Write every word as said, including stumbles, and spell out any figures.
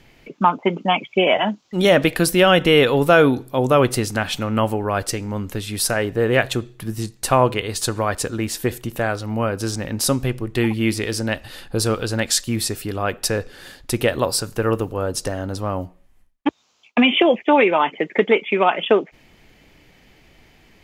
months into next year. Yeah, because the idea, although although it is National Novel Writing Month, as you say, the, the actual the target is to write at least fifty thousand words, isn't it? And some people do use it as an as a, as an excuse, if you like, to to get lots of their other words down as well. I mean, short story writers could literally write a short